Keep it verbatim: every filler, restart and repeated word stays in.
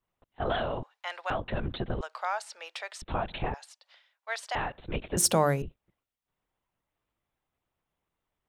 Hello, and welcome to the Lacrosse Matrix podcast, where stats make the story.